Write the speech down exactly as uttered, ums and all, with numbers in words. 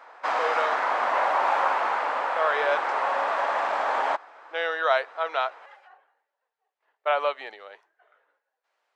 Photo. Sorry, Ed. No, you're right. I'm not. But I love you anyway.